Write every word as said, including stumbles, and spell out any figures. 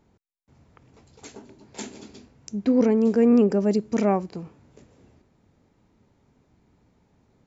дура не гони говори правду